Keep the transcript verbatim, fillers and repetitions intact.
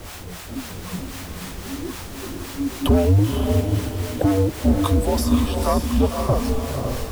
tom com o que você está preparado.